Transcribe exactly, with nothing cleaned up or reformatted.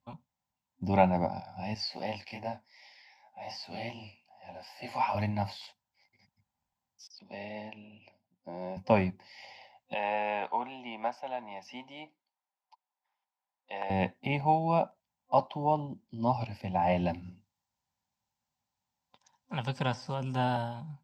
دور أنا بقى، عايز سؤال كده، عايز سؤال ألفّفه حوالين نَفْسه. سؤال آآ طيب، آآ قُل لي مثلًا يا سيدي، آآ إيه هو أطول نهر في العالم؟ على فكرة السؤال ده